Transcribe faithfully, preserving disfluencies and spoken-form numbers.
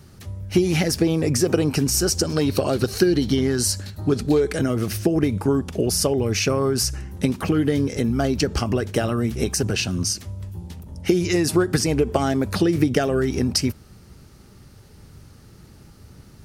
He has been exhibiting consistently for over thirty years, with work in over forty group or solo shows, including in major public gallery exhibitions. He is represented by McLeavy Gallery in Te